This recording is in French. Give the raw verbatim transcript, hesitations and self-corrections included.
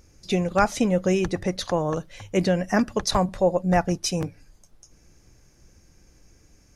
d'une raffinerie de pétrole et d'un important port maritime.